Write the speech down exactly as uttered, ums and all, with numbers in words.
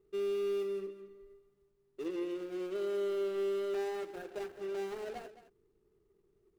إنا فتحنا لك